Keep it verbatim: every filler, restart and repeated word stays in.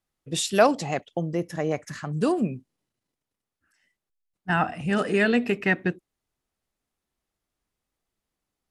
besloten hebt om dit traject te gaan doen? Nou, heel eerlijk, ik heb het